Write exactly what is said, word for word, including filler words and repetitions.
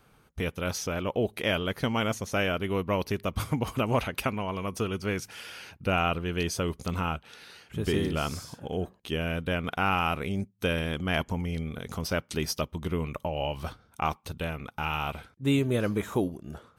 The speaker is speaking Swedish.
Peter Esse eller, och eller kan man nästan säga. Det går ju bra att titta på båda våra kanaler naturligtvis. Där vi visar upp den här Precis. bilen. Och eh, den är inte med på min konceptlista på grund av att den är... Det är ju mer en vision.